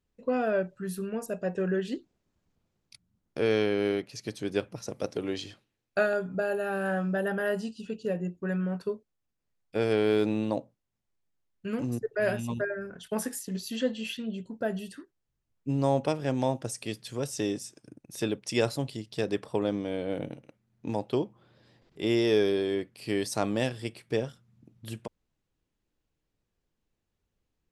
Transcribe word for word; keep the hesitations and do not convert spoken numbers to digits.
quoi, euh, plus ou moins sa pathologie? Euh, qu'est-ce que tu veux dire par sa pathologie? Euh, bah, la, bah, la maladie qui fait qu'il a des problèmes mentaux. Euh, non. Non, Mm, c'est pas, c'est pas... Non, Je pensais que c'est le sujet du film, du coup, pas du tout. non, pas vraiment, parce que tu vois, c'est c'est le petit garçon qui, qui a des problèmes euh, mentaux et euh, que sa mère récupère du